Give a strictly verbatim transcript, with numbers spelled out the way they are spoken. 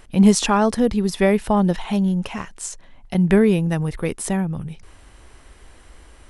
In his childhood, he was very fond of hanging cats and burying them with great ceremony.